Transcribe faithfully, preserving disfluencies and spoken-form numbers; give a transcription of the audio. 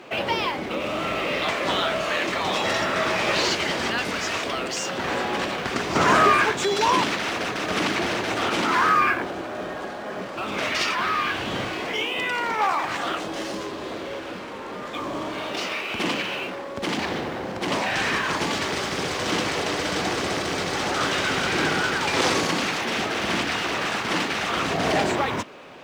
Hey, man! Up five, way to go. Shit, that was close. That's what you want!